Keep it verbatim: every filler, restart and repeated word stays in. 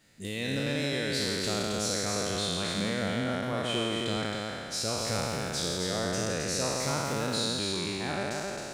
In the many years that we've talked with psychologist Mike Mayer, I'm not quite sure we've talked self-confidence where we are today. Self-confidence, do we have it?